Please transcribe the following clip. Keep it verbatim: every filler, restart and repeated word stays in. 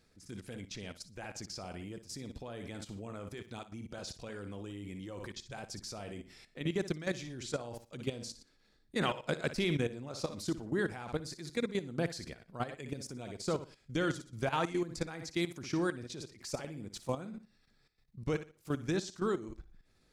It's the defending champs. That's exciting. You get to see them play against one of, if not the best player in the league, and Jokic. That's exciting. And you get to measure yourself against, you know, a, a team that, unless something super weird happens, is going to be in the mix again, right, against the Nuggets. So there's value in tonight's game for sure, and it's just exciting and it's fun. But for this group,